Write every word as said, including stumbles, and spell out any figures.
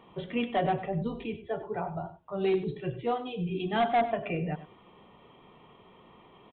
Scritta da Kazuki Sakuraba con le illustrazioni di Hinata Takeda.